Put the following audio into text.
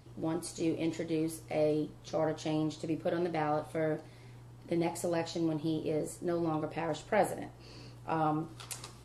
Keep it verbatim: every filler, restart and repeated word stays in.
wants to introduce a charter change to be put on the ballot for the next election when he is no longer parish president. Um,